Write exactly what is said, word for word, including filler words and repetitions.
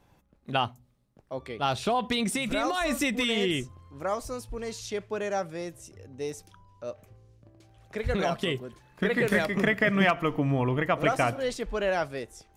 Da. Ok. La Shopping City, Mine City! Vreau să-mi spuneți ce părere aveți despre... Uh, cred că nu i-a okay. plăcut. Cred, cred, că, cred, cred că nu i-a plăcut mall-ul, cred că a plecat. Vreau să spuneți ce părere aveți.